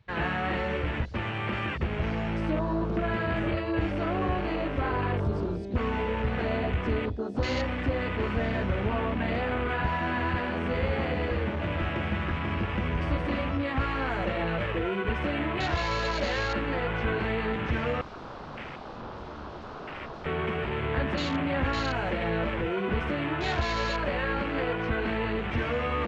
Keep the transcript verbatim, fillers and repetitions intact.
Sing your heart out, baby, sing your heart out, literally, Joe.